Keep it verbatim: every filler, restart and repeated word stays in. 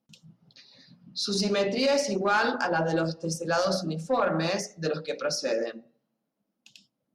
Su simetría es igual a la de los teselados uniformes de los que proceden.